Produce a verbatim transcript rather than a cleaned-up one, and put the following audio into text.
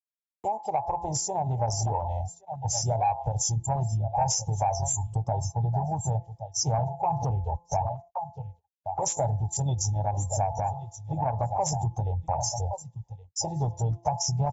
E anche la propensione all'evasione, ossia la percentuale di imposte evase sul totale di quelle dovute, si è alquanto ridotta. Questa riduzione generalizzata riguarda quasi tutte le imposte. Si è ridotto il tax gap